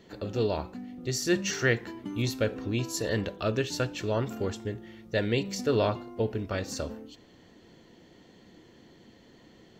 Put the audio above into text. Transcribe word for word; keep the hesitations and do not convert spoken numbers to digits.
of the lock. This is a trick used by police and other such law enforcement that makes the lock open by itself.